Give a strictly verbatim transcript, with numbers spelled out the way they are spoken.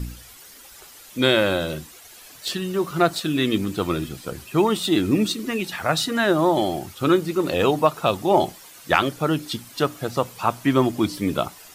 네. 칠육일칠 님이 문자 보내주셨어요. 효은씨, 음식 내기 잘하시네요. 저는 지금 애호박하고 양파를 직접 해서 밥 비벼 먹고 있습니다.